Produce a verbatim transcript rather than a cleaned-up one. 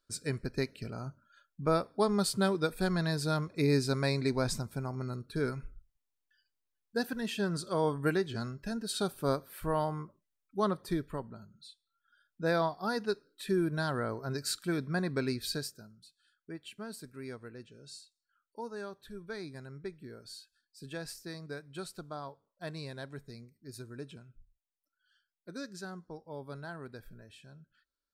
in particular, but one must note that feminism is a mainly Western phenomenon too. Definitions of religion tend to suffer from one of two problems. They are either too narrow and exclude many belief systems, which most agree are religious, or they are too vague and ambiguous, suggesting that just about any and everything is a religion. A good example of a narrow definition